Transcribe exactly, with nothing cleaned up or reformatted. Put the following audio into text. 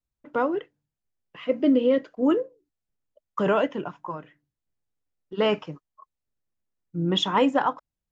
باور بحب ان هي تكون قراءة الافكار، لكن مش عايزة